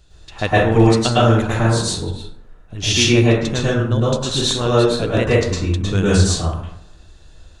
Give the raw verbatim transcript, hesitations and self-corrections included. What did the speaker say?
had brought its own counsels, and she had determined not to disclose her identity to Merserside.